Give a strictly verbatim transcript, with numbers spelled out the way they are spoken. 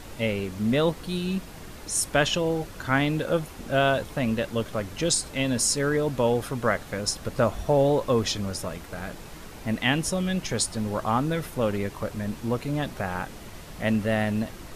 a milky, special kind of uh, thing that looked like just in a cereal bowl for breakfast, but the whole ocean was like that. And Anselm and Tristan were on their floaty equipment looking at that, and then